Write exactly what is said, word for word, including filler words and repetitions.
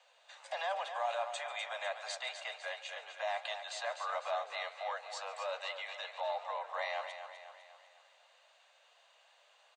And that was brought up, too, even at the state convention back in December about the importance of uh, the youth involved programs.